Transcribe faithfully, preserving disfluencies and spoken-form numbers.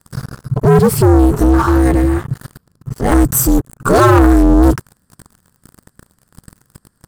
But if you need them harder, that's it gone.